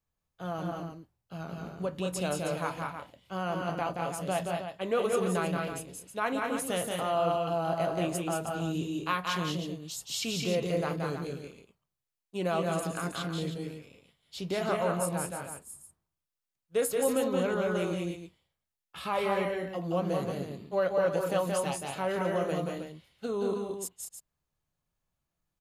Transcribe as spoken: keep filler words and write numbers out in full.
um, um, what details they have um, about this, but, but I know it was in the nineties. ninety percent of, uh, at least, of the action she did in that movie. You know, it was an action movie. She did her own stunts. This woman literally hired a woman, or, or the film set hired a woman who